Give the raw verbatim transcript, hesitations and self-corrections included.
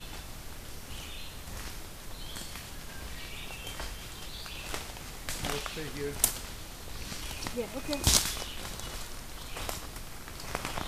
I'll stay here. Yeah, okay.